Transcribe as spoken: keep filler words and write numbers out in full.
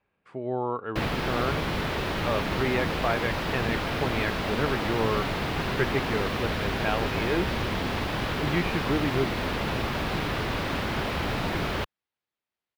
for a return of three X, five X, ten X, twenty X, whatever your particular flip mentality is, you should really move.